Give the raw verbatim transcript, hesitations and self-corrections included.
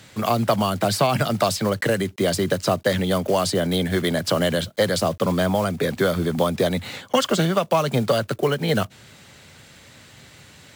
antamaan tai saan antaa sinulle kredittiä siitä, että sä oot tehnyt jonkun asian niin hyvin, että se on edes, edesauttanut meidän molempien työhyvinvointia, niin olisiko se hyvä palkinto, että kuule Niina,